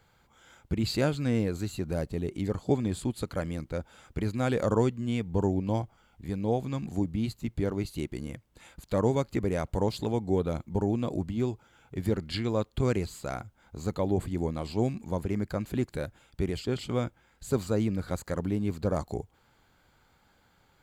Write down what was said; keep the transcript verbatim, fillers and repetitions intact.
Присяжные заседатели и Верховный суд Сакрамента признали Родни Бруно виновным в убийстве первой степени. второго октября прошлого года Бруно убил Вирджило Торреса, заколов его ножом во время конфликта, перешедшего со взаимных оскорблений в драку.